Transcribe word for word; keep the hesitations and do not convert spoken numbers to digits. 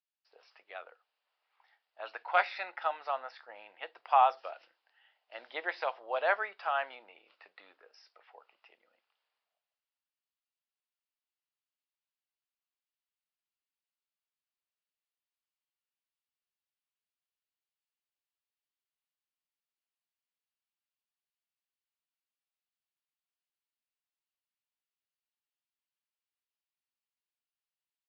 this together. As the question comes on the screen, hit the pause button and give yourself whatever time you need to do this before continuing.